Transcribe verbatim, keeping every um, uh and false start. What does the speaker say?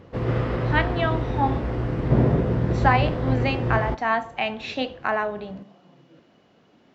Han Yong-hong, Syed Hussein Alatas and Sheikh Alauddin.